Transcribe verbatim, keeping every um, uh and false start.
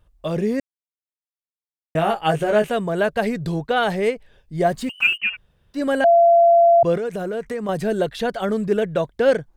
अरे! या आजाराचा मला काही धोका आहे याची मला बरं झालं ते माझ्या लक्षात आणून दिलंत डॉक्टर.